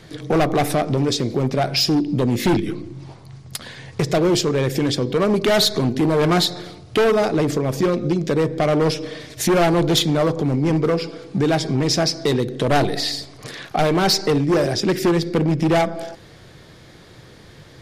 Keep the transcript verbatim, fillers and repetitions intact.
o la plaza donde se encuentra su domicilio. Esta web sobre elecciones autonómicas contiene además toda la información de interés para los ciudadanos designados como miembros de las mesas electorales. Además, el día de las elecciones permitirá